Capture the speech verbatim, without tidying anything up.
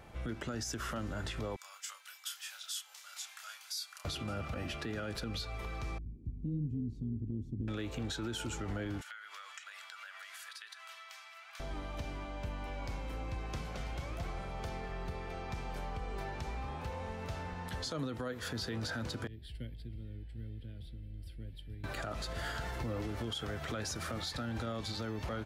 Replace the front anti-roll bar drop links, which has a small amount of play with some nice Murph H D items. The engine sump had also been leaking, so this was removed, very well cleaned and then refitted. Some of the brake fittings had to be extracted where they were drilled out and the threads recut. Well, we've also replaced the front stone guards as they were broken.